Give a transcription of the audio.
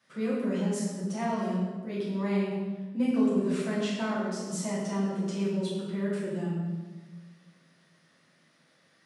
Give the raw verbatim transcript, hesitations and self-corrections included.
Preopera-heads of the Italian, breaking rank, mingled with the French guards and sat down at the tables prepared for them.